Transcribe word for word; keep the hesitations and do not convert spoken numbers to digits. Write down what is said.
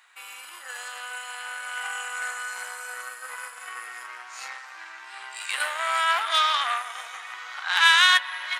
You're all I